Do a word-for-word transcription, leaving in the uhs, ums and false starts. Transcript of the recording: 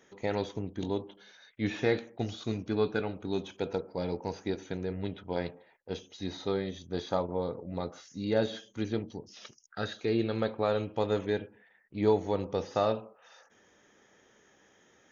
quem era o segundo piloto, e o Checo, como segundo piloto, era um piloto espetacular. Ele conseguia defender muito bem as posições, deixava o Max. E acho que, por exemplo, acho que aí na McLaren pode haver, e houve o ano passado,